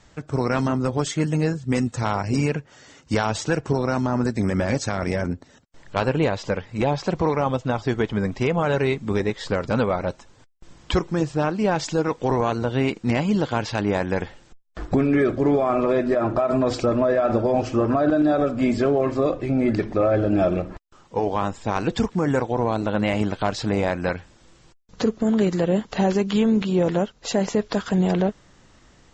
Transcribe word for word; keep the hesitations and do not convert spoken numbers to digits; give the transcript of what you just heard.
Programmamıza hoş geldiniz. Men Tahir. Yaşlar programmamızı dinlemeye çağırýan. Gaderli yaşlar, yaşlar programmasyna söhbetimizin temalary bugünkü işlerden ibaret. Türkmenistanyly yaşlar gurbanlygy nähili garşy alýarlar? Gündüz gurbanlygy edýän garnaşlaryna ýa-da goňşularyna aýlanýarlar, giýje bolsa hiňilikler aýlanýarlar. Awganstanly türkmenler gurbanlygy nähili garşy alýarlar? Türkmen gyýlary täze giyim giýýärler, şäýsep takanýarlar.